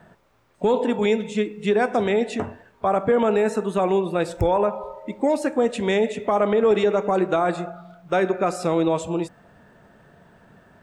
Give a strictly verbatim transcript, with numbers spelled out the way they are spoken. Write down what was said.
contribuindo di, diretamente para a permanência dos alunos na escola e, consequentemente, para a melhoria da qualidade da educação em nosso município.